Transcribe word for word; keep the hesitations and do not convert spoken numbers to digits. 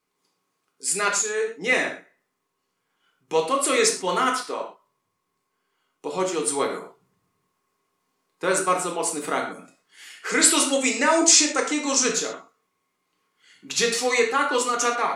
Znaczy nie. Bo to, co jest ponadto, pochodzi od złego. To jest bardzo mocny fragment. Chrystus mówi, naucz się takiego życia, gdzie twoje tak oznacza tak.